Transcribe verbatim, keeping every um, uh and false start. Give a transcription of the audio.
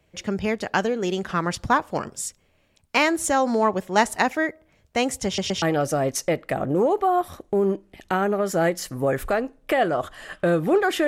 compared to other leading commerce platforms. And sell more with less effort thanks to einerseits Edgar Norbach und andererseits Wolfgang Keller. Äh, wunderschön.